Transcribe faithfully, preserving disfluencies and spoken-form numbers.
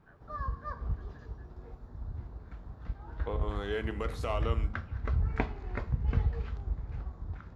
آه يعني مرسى علم.